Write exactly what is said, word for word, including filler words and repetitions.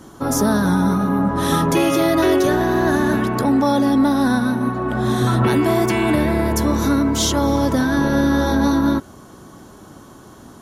دیگه نگرد دنبال من، من بدون تو هم شادم.